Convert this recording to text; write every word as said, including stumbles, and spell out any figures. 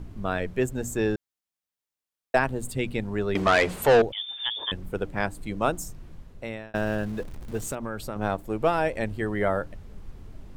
my businesses. That has taken really my full attention for the past few months, and the summer somehow flew by, and here we are